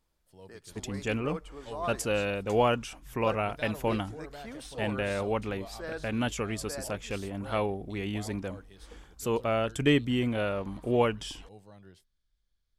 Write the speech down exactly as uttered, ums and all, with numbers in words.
in general. That's uh, the word flora and fauna and uh, wildlife and natural resources actually, and how we are using them. So uh, today being um, World